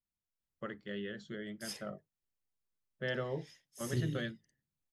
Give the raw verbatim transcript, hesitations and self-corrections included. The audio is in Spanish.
porque ayer estuve bien cansado. Pero hoy me siento Sí, bien.